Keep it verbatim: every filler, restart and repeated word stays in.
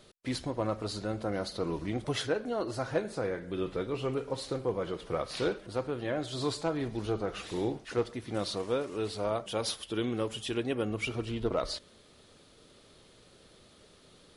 Pismo pana prezydenta miasta Lublin pośrednio zachęca jakby do tego, żeby odstępować od pracy, zapewniając, że zostawi w budżetach szkół środki finansowe za czas, w którym nauczyciele nie będą przychodzili do pracy.